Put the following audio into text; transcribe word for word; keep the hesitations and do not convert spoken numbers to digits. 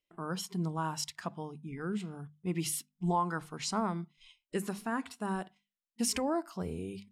unearthed in the last couple years, or maybe longer for some, is the fact that historically,